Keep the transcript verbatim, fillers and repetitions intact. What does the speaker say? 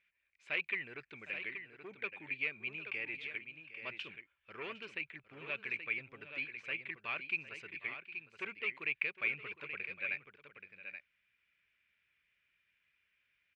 Cycle நிறுத்துமிடங்கள், கூட்டக்கூடிய mini கேரேஜ்கள் மற்றும் ரோந்து cycle பூங்காக்களை பயன்படுத்தி சைக்கிள் பார்க்கிங் வசதிகள் திருட்டை குறைக்க பயன்படுத்தப்படுகின்றன.